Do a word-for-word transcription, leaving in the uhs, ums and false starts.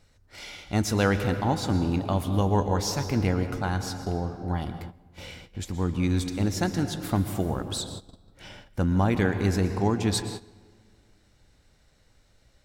Ancillary can also mean of lower or secondary class or rank. Here's the word used in a sentence from Forbes. The mitre is a gorgeous